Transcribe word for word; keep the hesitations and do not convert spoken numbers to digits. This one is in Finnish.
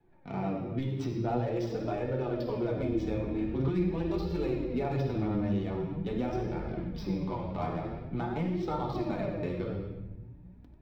ää, vitsin väleissä, tai en mä oliko se kyllä vitsejä, mutta kuitenkin mä olin tosi silleen järjestelmällinen ja, ja jäsenäinen siinä kohtaa. Ja mä en sano sitä, etteikö